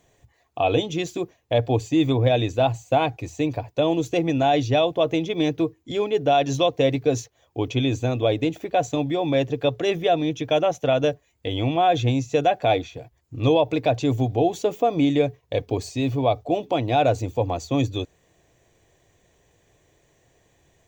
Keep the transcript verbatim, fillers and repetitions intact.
Além disso, é possível realizar saques sem cartão nos terminais de autoatendimento e unidades lotéricas, utilizando a identificação biométrica previamente cadastrada em uma agência da Caixa. No aplicativo Bolsa Família, é possível acompanhar as informações do